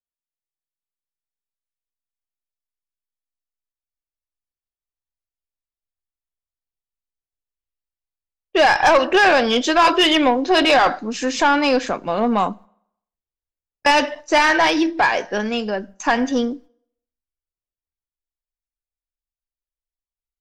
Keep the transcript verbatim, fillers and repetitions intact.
对，哎，对了，你知道最近蒙特利尔不是上那个什么了吗？在加拿大一百的那个餐厅。